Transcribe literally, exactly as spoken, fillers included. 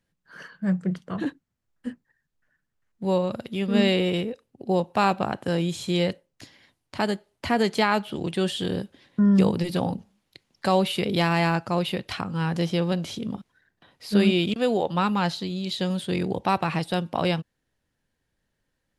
还不知道。我因嗯为我爸爸的一些，他的他的家族就是有嗯那种高血压呀、高血糖啊这些问题嘛，所嗯以因为我妈妈是医生，所以我爸爸还算保养。